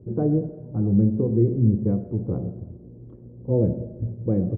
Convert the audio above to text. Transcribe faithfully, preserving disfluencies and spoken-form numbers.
detalle al momento de iniciar tu trámite. Joven, bueno,